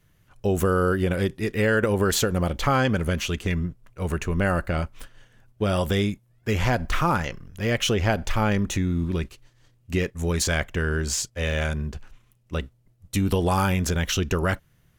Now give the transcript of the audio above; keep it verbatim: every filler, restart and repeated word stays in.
over, you know, it, it aired over a certain amount of time and eventually came over to America. Well, they they had time. They actually had time to like get voice actors and like do the lines and actually direct